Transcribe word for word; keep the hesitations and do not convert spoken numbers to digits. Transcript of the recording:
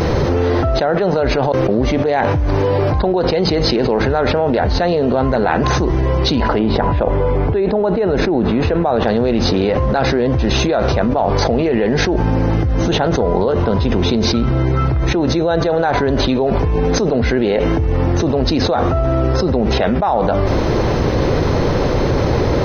小儿政策之后无需备案，通过填写企业所得申报申报表相应端的栏次即可以享受。对于通过电子税务局申报的小型微利企业，纳税人只需要填报从业人数、资产总额等基础信息，税务机关将为纳税人提供自动识别、自动计算、自动填报的